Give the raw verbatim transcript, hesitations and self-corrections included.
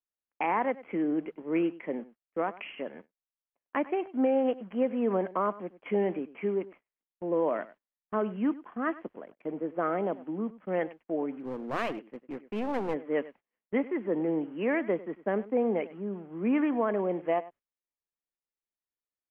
attitude reconstruction, I think may give you an opportunity to explore how you possibly can design a blueprint for your life. If you're feeling as if this is a new year, this is something that you really want to invest